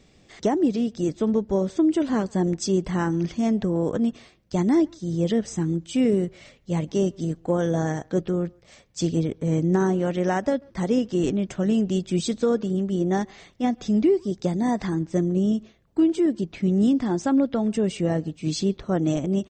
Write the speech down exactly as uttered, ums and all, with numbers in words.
야미리기 좀부보 숨줄학 잠지당 렌도 아니 야나기 럽상주 야게기 꼴라 그도 지기 나 요리라도 다리기 니 톨링디 주시조디 인비나 양 팅류기 야나 당점리 군주기 튜닌 당 삼로 동조学校기 주시 토네 아니